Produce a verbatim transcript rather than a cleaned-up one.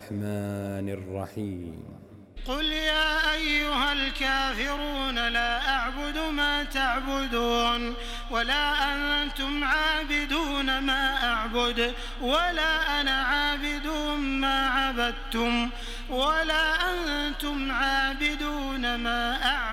الرحمن الرحيم قل يا أيها الكافرون لا أعبد ما تعبدون ولا أنتم عابدون ما أعبد ولا أنا عابد ما عبدتم ولا أنتم عابدون ما أعبد